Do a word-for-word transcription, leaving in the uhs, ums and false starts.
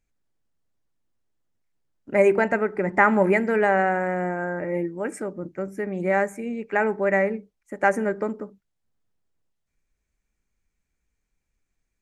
Me di cuenta porque me estaba moviendo la, el bolso, pues entonces miré así y claro, pues era él, se estaba haciendo el tonto.